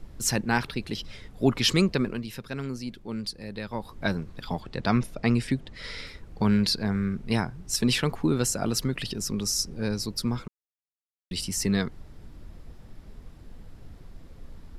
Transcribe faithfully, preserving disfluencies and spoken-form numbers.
ist halt nachträglich rot geschminkt, damit man die Verbrennung sieht und äh, der Rauch, also der Rauch, der Dampf eingefügt. Und ähm, ja, das finde ich schon cool, was da alles möglich ist, um das äh, so zu machen. Die Szene